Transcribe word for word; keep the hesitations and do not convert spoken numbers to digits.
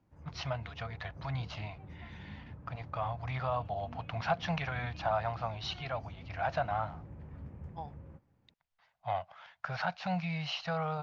치만 누적이 될 뿐이지. 그러니까 우리가 뭐 보통 사춘기를 자아 형성의 시기라고 얘기를 하잖아. 어, 어, 그 사춘기 시절